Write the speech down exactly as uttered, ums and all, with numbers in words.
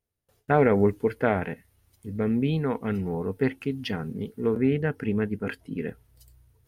Laura vuol portare il bambino a Nuoro perché Gianni lo veda prima di partire.